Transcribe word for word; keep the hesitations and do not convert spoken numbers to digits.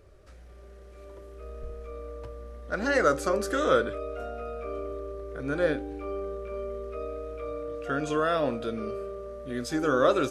And hey, that sounds good. And then it turns around and you can see there are other